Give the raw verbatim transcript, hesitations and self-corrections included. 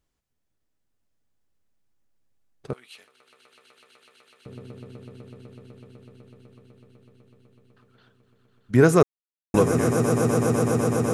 Tabii ki. Biraz alalım.